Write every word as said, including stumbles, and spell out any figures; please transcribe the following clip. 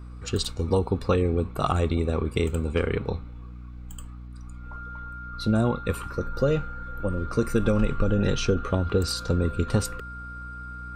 just the local player with the I D that we gave in the variable. So now if we click play, when we click the donate button it should prompt us to make a test